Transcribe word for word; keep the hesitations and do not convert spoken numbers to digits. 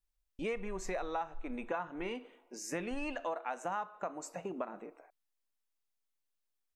ये भी उसे अल्लाह की निगाह में जलील और अजाब का मुस्तहिक बना देता है।